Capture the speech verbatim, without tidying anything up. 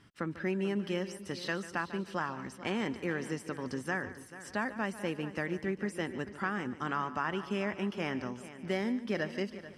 From premium gifts to show-stopping flowers and irresistible desserts, start by saving thirty-three percent with Prime on all body care and candles. Then get a fifty